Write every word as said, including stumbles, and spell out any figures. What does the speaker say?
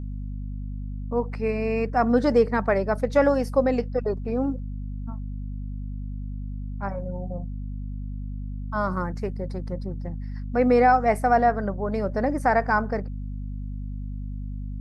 Okay, तो अब मुझे देखना पड़ेगा फिर। चलो इसको मैं लिख तो लेती हूँ। I know. हाँ हाँ, ठीक है ठीक है ठीक है। भाई मेरा वैसा वाला वो नहीं होता ना कि सारा काम करके